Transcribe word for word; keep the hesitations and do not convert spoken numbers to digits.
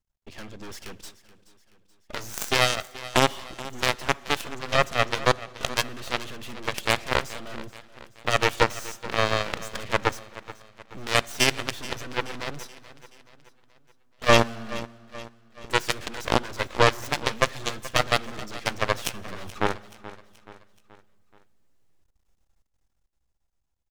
Die Kämpfe, die es gibt. Also es ist ja auch sehr taktisch und so weiter, also wird am Ende nicht dadurch entschieden, wer stärker ist, sondern dadurch, dass äh, es nämlich halt das mehr zielgerichtet ist in dem Moment. Ähm, deswegen finde ich es auch immer sehr cool. Es ist halt wirklich so eine zwei, drei Minuten Sequenz, aber es ist schon verdammt cool.